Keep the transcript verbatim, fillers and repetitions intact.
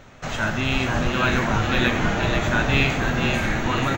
शादी होने वाले होने लगे शादी शादी